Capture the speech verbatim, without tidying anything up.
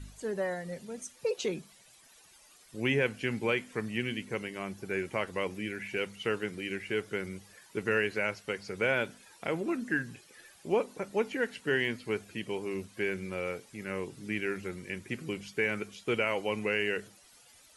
are there, and it was peachy. We have Jim Blake from Unity coming on today to talk about leadership, servant leadership, and the various aspects of that. I wondered, what what's your experience with people who've been, uh, you know, leaders and, and people who've stand stood out one way or